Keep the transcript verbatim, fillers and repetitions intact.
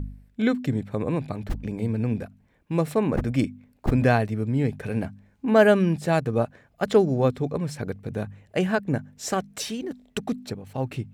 ꯂꯨꯞꯀꯤ ꯃꯤꯐꯝ ꯑꯃ ꯄꯥꯡꯊꯣꯛꯂꯤꯉꯩ ꯃꯅꯨꯡꯗ ꯃꯐꯝ ꯑꯗꯨꯒꯤ ꯈꯨꯟꯗꯥꯔꯤꯕ ꯃꯤꯑꯣꯏ ꯈꯔꯅ ꯃꯔꯝ ꯆꯥꯗꯕ ꯑꯆꯧꯕ ꯋꯥꯊꯣꯛ ꯑꯃ ꯁꯥꯒꯠꯄꯗ ꯑꯩꯍꯥꯛꯅ ꯁꯥꯊꯤꯅ ꯇꯨꯀꯠꯆꯕ ꯐꯥꯎꯈꯤ ꯫